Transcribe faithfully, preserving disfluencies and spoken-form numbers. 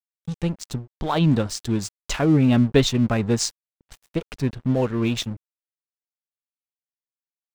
He thinks to blind us to his towering ambition by this affected moderation.